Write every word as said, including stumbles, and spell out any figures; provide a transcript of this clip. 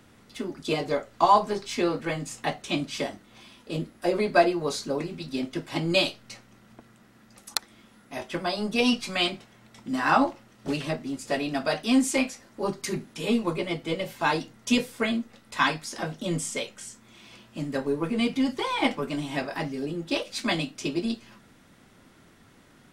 to gather all the children's attention, and everybody will slowly begin to connect. After my engagement, now we have been studying about insects. Well, today we're going to identify different types of insects. And the way we're going to do that, we're going to have a little engagement activity.